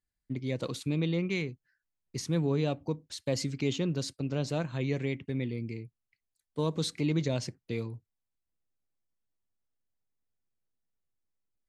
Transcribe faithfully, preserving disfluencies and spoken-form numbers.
किया था उसमें मिलेंगे। इसमें वही आपको स्पेसिफिकेशन दस पंद्रह हज़ार हायर रेट पे मिलेंगे, तो आप उसके लिए भी जा सकते हो।